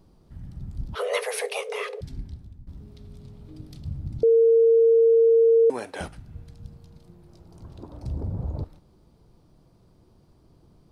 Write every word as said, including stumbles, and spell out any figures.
I'll never forget that. You end up.